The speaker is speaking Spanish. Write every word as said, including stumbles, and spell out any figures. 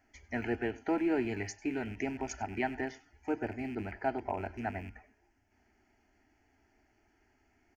El repertorio y el estilo en tiempos cambiantes fue perdiendo mercado paulatinamente.